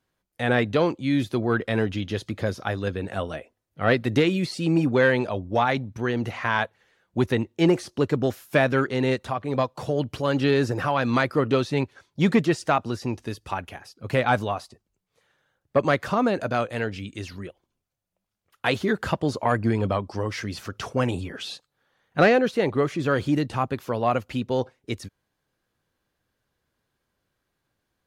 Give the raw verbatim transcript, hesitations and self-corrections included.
And I don't use the word energy just because I live in L A. All right. The day you see me wearing a wide brimmed hat with an inexplicable feather in it, talking about cold plunges and how I'm microdosing, you could just stop listening to this podcast. Okay. I've lost it. But my comment about energy is real. I hear couples arguing about groceries for twenty years. And I understand groceries are a heated topic for a lot of people. It's